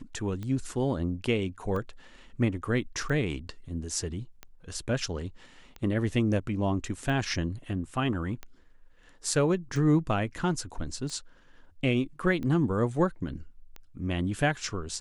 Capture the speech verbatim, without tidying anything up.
to a youthful and gay court made a great trade in the city, especially in everything that belonged to fashion and finery. So it drew by consequences a great number of workmen, manufacturers,